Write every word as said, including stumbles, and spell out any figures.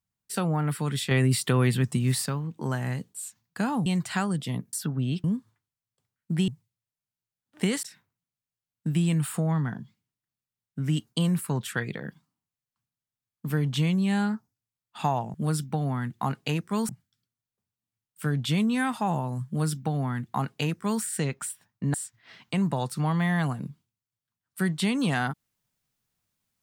So wonderful to share these stories with you. So let's go. The Intelligence Week. The this, the Informer, the Infiltrator. Virginia Hall was born on April. Virginia Hall was born on April sixth in Baltimore, Maryland. Virginia